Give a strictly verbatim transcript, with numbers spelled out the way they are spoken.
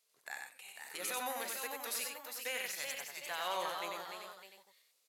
tärkeää. Ja se on mun mielestä tosi perseestä pitää olla niin